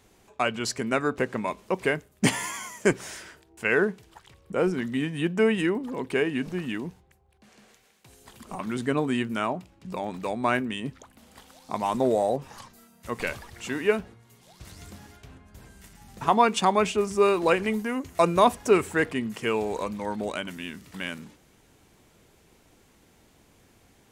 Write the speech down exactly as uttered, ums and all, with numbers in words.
I just can never pick them up. Okay. Fair. That's, you, you do you. Okay, you do you. I'm just gonna leave now. Don't don't mind me. I'm on the wall. Okay, shoot ya. How much how much does the lightning do? Enough to freaking kill a normal enemy, man.